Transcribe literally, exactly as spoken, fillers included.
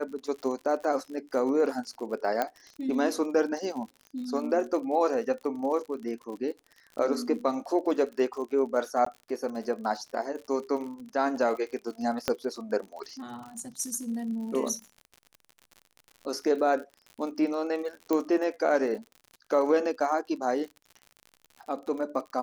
तब जो तोता था उसने कौवे और हंस को बताया कि मैं सुंदर नहीं हूँ, सुंदर तो मोर है। जब तुम मोर को देखोगे और उसके पंखों को जब देखोगे वो बरसात के समय जब नाचता है तो तुम जान जाओगे कि दुनिया में सबसे सुंदर मोर है। हाँ, सबसे सुंदर मोर तो है। उसके बाद उन तीनों ने मिल तोते ने कहा रे कौवे ने कहा कि भाई अब तो मैं पक्का